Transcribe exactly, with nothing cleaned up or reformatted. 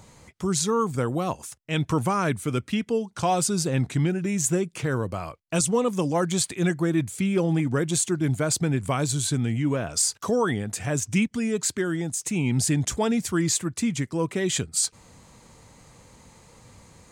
preserve their wealth, and provide for the people, causes, and communities they care about. As one of the largest integrated fee-only registered investment advisors in the U S, Corient has deeply experienced teams in twenty-three strategic locations.